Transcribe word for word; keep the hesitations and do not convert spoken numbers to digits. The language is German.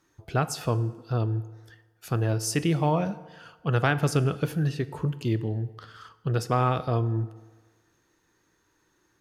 Platz vom, ähm, von der City Hall und da war einfach so eine öffentliche Kundgebung und das war, ähm,